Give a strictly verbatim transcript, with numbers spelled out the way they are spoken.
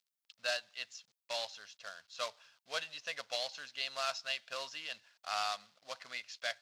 that it's Balser's turn. So what did you think of Balser's game last night, Pilsy, and um, what can we expect